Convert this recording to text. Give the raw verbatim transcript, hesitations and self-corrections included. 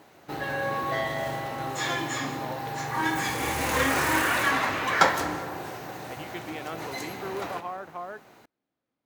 And you could be an unbeliever with a hard heart,